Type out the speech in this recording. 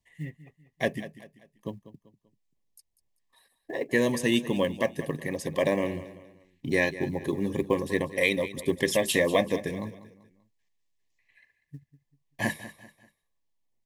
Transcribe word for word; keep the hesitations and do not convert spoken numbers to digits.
A ti- com- eh, quedamos ahí como empate porque nos separaron. Ya como que unos reconocieron, hey, no, pues tú empezaste, aguántate, ¿no?